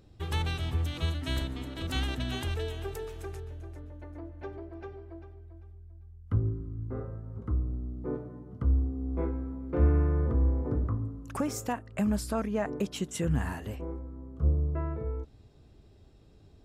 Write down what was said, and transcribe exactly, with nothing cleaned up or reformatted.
Questa è una storia eccezionale.